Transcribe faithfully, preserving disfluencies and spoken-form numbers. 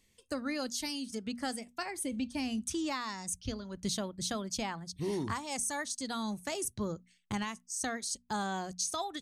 The Real changed it because at first it became T I's Killing with the Shoulder, the Shoulder Challenge. Ooh. I had searched it on Facebook and I searched uh, shoulder,